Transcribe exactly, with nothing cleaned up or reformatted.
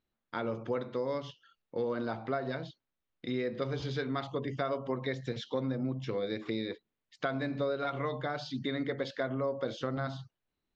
a los puertos o en las playas, y entonces es el más cotizado porque se esconde mucho, es decir, están dentro de las rocas y tienen que pescarlo personas